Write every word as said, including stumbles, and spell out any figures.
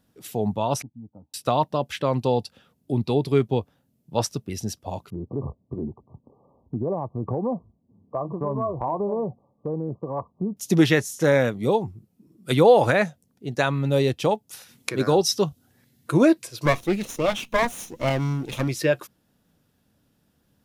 vom Basel Start-up-Standort und darüber, was der Business Park wirklich bringt. Ja, willkommen. Danke vielmals. Schöne Interaktion. Du bist jetzt äh, ja, ein Jahr he? in diesem neuen Job. Genau. Wie geht's dir? Gut, es macht wirklich sehr Spass. Ähm, ich habe mich sehr gefreut.